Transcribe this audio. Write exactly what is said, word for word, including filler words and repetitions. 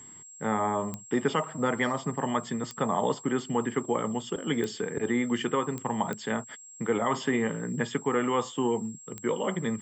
Tai tiesiog dar vienas informacinis kanalas, kuris modifikuoja mūsų elgesį. Ir jeigu šita vat informacija galiausiai nesikoreliuos su biologine